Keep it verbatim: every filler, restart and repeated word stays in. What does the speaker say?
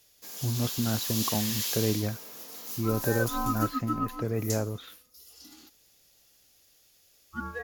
Unos nacen con estrella y otros nacen estrellados.